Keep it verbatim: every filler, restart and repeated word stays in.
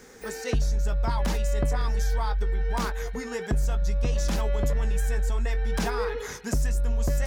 Conversations about race and time, we strive to rewind. We live in subjugation, owing twenty cents on every dime. The system was set